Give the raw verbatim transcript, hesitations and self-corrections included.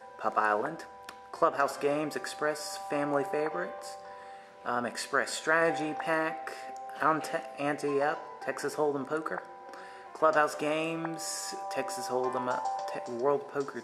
Pup Island, Clubhouse Games Express Family Favorites, um, Express Strategy Pack, Ante-Up, Texas Hold'em Poker, Clubhouse Games, Texas Hold'em Up, Te World Poker